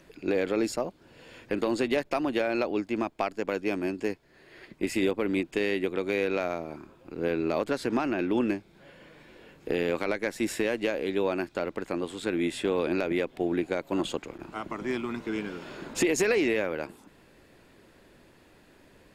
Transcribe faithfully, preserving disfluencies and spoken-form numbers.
le he realizado. Entonces ya estamos ya en la última parte prácticamente. Y si Dios permite, yo creo que la, la otra semana, el lunes, eh, ojalá que así sea, ya ellos van a estar prestando su servicio en la vía pública con nosotros, ¿no? A partir del lunes que viene. Sí, esa es la idea, ¿verdad?